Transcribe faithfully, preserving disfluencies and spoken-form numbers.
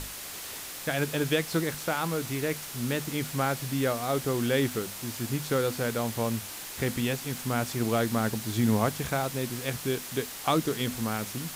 Ja, en het, en het werkt dus ook echt samen direct met de informatie die jouw auto levert. Dus het is niet zo dat zij dan van G P S-informatie gebruik maken om te zien hoe hard je gaat. Nee, het is echt de, de auto-informatie.